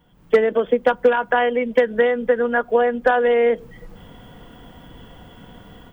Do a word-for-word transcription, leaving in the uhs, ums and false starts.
que deposita plata el intendente en una cuenta de